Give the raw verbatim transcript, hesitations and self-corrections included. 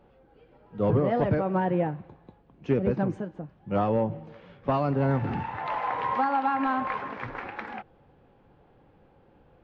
Dobro. Prelepa Marija. Čuje pesma? Ritam srca. Bravo. Hvala Andrejana. Hvala vama.